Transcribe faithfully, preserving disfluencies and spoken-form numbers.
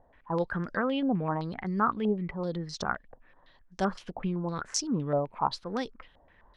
I will come early in the morning and not leave until it is dark. Thus the queen will not see me row across the lake."